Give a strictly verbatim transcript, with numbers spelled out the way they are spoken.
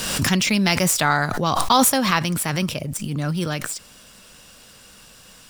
country megastar while also having seven kids. You know he likes